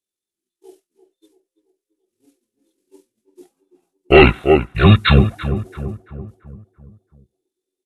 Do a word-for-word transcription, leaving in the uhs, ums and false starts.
Ай, ай, ютуб.